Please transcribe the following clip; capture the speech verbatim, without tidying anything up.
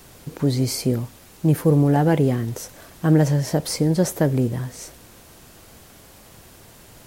oposició, ni formular variants, amb les excepcions establides.